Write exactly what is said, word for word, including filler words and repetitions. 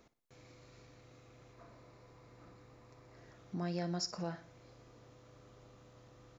моя москва